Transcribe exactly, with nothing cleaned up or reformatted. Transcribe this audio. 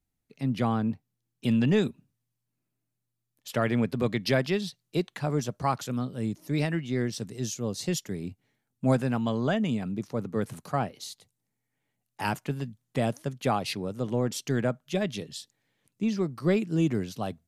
and John in the New. Starting with the book of Judges, it covers approximately three hundred years of Israel's history, more than a millennium before the birth of Christ. After the death of Joshua, the Lord stirred up judges. These were great leaders like